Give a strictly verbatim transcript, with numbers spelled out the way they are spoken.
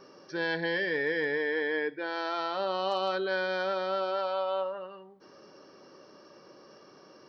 شهد على